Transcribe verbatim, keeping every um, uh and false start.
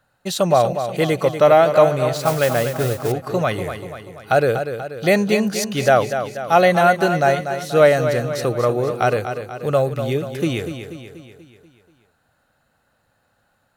बे समाव हेलिकप्टारा गावनि सामलायनाय गोहोखौ खोमायो आरो लेन्दिं स्किदआव आलायना दोननाय जयानजों सौग्रावो आरो उनाव बियो थैयो।